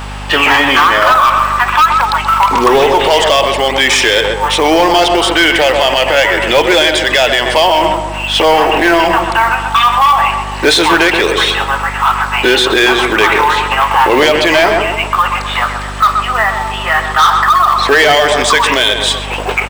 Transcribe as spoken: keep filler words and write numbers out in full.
Give me an email. The local post office won't do shit. So what am I supposed to do to try to find my package? Nobody will answer the goddamn phone. So, you know, this is ridiculous. This is ridiculous. What are we up to now? Three hours and six minutes.